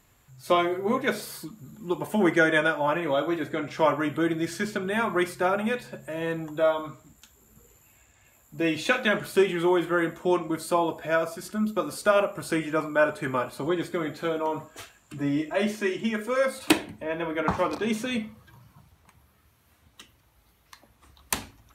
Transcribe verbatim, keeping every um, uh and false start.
So we'll just, look, before we go down that line anyway, we're just going to try rebooting this system now, restarting it, and um, the shutdown procedure is always very important with solar power systems, but the startup procedure doesn't matter too much. So we're just going to turn on the A C here first, and then we're going to try the D C.